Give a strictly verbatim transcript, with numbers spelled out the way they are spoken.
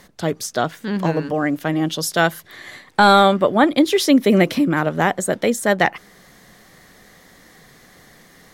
type stuff, mm-hmm. all the boring financial stuff. Um, but one interesting thing that came out of that is that they said that